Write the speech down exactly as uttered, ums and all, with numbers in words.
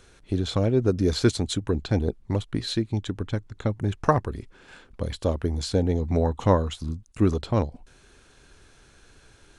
He decided that the assistant superintendent must be seeking to protect the company's property by stopping the sending of more cars through the tunnel.